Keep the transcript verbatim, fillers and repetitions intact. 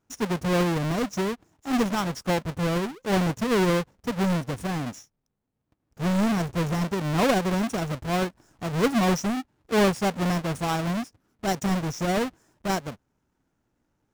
investigatory in nature and is not exculpatory or material to Green's defense. Green has presented no evidence as a part of his motion or supplemental filings that tend to show that the